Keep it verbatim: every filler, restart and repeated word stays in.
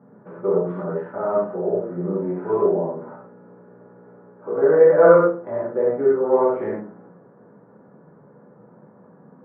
So now it's time for the movie Little Ones. So there you have it, and thank you for watching.